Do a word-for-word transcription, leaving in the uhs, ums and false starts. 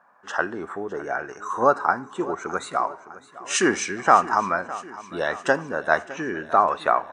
陈立夫的眼里，和谈就是个笑话。事实上，他们也真的在制造笑话。